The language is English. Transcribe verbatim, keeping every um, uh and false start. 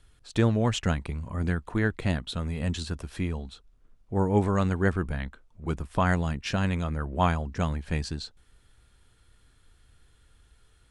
Still more striking are their queer camps on the edges of the fields, or over on the riverbank, with the firelight shining on their wild, jolly faces.